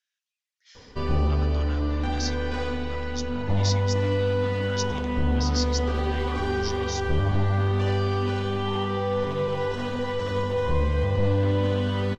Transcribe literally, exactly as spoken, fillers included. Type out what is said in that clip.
L'abandona una ciutat barrisme i s'instal·la en un estil classicista d'aire procés.